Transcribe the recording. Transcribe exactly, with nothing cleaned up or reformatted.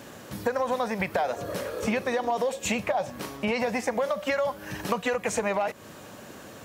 Tenemos unas invitadas. Si yo te llamo a dos chicas y ellas dicen, bueno, quiero, no quiero que se me vaya.